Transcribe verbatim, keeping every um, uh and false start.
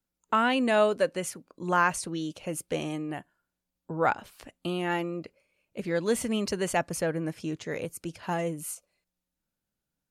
I know that this last week has been rough. And if you're listening to this episode in the future, it's because